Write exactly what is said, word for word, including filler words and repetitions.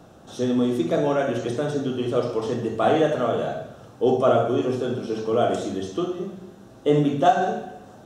Se modifican horarios que están sendo utilizados por xente para ir a traballar ou para acudir aos centros escolares e de estudio, en mitad